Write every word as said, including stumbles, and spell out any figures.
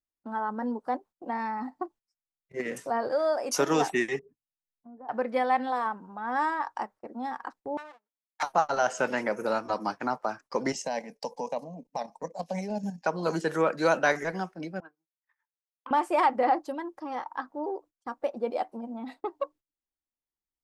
pengalaman bukan? Nah, Iya. lalu itu Seru nggak sih. nggak berjalan lama, akhirnya aku Apa alasannya nggak berjalan lama? Kenapa? Kok bisa gitu? Toko kamu bangkrut apa gimana? Kamu nggak bisa jual, jual dagang apa gimana? masih ada, cuman kayak aku capek jadi adminnya.